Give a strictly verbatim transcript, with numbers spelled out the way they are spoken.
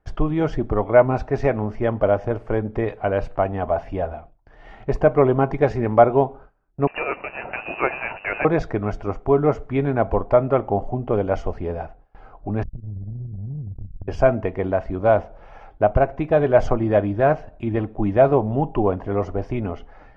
estudios y programas que se anuncian para hacer frente a la España vaciada. Esta problemática, sin embargo, no es que nuestros pueblos vienen aportando al conjunto de la sociedad. Un interesante que en la ciudad la práctica de la solidaridad y del cuidado mutuo entre los vecinos